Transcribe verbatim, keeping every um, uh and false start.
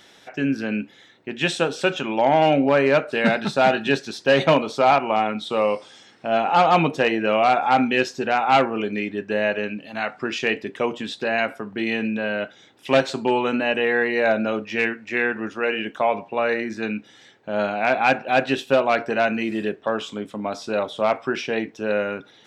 And it's just a, such a long way up there. I decided just to stay on the sideline. So uh, I, I'm going to tell you, though, I, I missed it. I, I really needed that, and, and I appreciate the coaching staff for being uh, flexible in that area. I know Jared, Jared was ready to call the plays, and uh, I, I, I just felt like that I needed it personally for myself. So I appreciate uh,